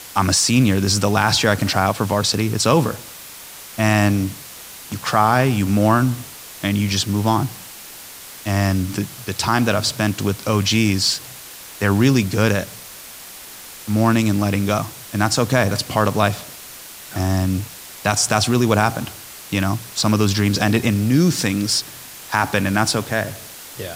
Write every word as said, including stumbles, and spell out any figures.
I'm a senior. This is the last year I can try out for varsity. It's over. And you cry, you mourn, and you just move on. And the, the time that I've spent with O Gs, they're really good at mourning and letting go. And that's okay. That's part of life. And that's that's really what happened. You know, some of those dreams ended and new things happened, and that's okay. Yeah.